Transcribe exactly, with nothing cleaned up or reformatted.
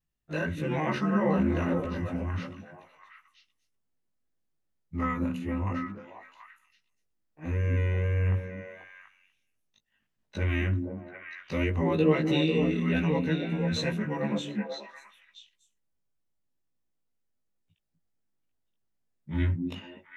ده ألفين وعشرة ولا قبل ألفين وعشرة؟ بعد ألفين وعشرة. آه... تمام. طيب هو دلوقتي يعني هو كان مسافر بره مصر؟ مم.